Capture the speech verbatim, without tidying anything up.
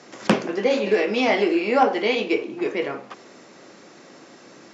After that you look at me, I look at you. After that you get you get fed up.